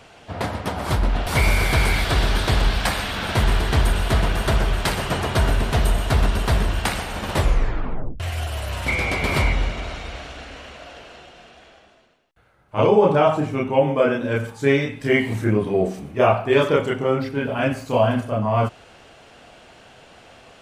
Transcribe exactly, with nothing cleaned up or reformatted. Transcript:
Hallo und herzlich willkommen bei den F C Thekenphilosophen. Ja, der erste F C Köln spielt eins zu eins beim H F